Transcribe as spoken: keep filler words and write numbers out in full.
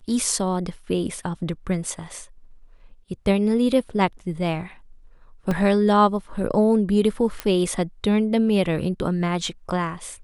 he saw the face of the princess, eternally reflected there, for her love of her own beautiful face had turned the mirror into a magic glass.